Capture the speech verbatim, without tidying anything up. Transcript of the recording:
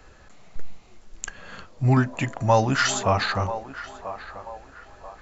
мультик малыш саша